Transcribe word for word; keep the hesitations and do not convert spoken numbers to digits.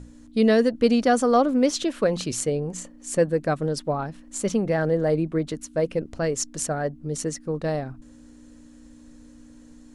"You know that Biddy does a lot of mischief when she sings," said the governor's wife, sitting down in Lady Bridget's vacant place beside Missus Gildea.